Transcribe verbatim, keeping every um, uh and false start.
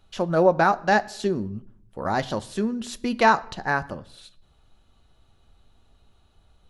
shall know about that soon, for I shall soon speak out to Athos."